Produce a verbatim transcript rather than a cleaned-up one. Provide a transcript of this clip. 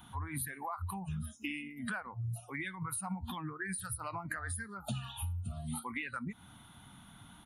provincia del Huasco. Y claro, hoy día conversamos con Lorencia Salamanca Becerra, porque ella también